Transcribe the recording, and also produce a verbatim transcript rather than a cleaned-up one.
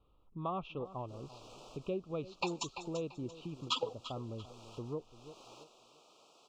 Marshal honours, the gateway still displayed the achievements of the family, the Rook.